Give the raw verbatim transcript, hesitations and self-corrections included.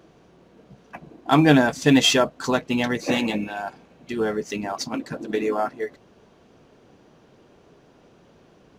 I'm going to finish up collecting everything and uh, do everything else. I'm going to cut the video out here.